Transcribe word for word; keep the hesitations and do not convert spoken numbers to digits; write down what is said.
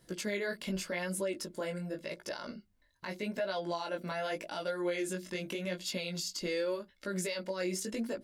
betrayer can translate to blaming the victim. I think that a lot of my like other ways of thinking have changed too. For example, I used to think that